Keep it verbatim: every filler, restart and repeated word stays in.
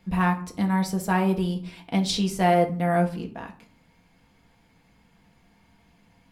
impact in our society? And she said neurofeedback.